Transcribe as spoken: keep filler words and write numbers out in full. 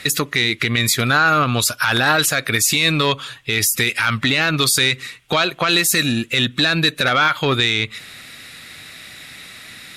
esto que, que mencionábamos, al alza, creciendo, este, ampliándose. ¿Cuál, cuál es el, el plan de trabajo de